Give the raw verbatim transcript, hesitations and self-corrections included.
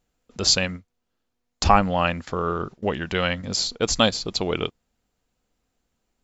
the same timeline for what you're doing is it's nice. It's a way to